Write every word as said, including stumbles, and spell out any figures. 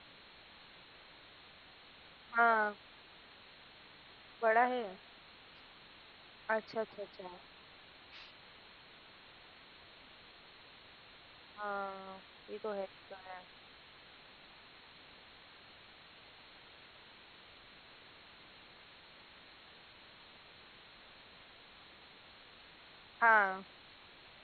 हाँ, बड़ा है। अच्छा अच्छा अच्छा। हाँ, ये तो है, ये तो है। हाँ